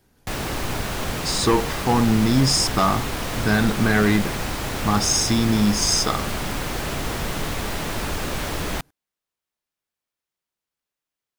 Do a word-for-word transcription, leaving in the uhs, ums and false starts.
Sophonisba then married Massinissa.